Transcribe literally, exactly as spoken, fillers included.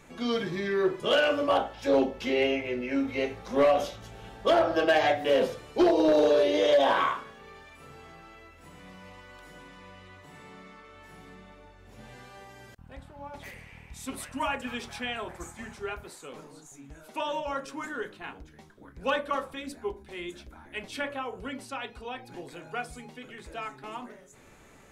Good here. I'm the Macho King and you get crushed. I'm the Madness. Oh yeah! Thanks for watching. Subscribe to this channel for future episodes. Follow our Twitter account. Like our Facebook page. And check out Ringside Collectibles at Wrestling Figures dot com